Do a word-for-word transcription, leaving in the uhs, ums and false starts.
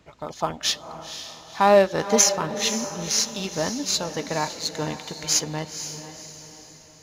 local function. However, this function is even, so the graph is going to be symmetric.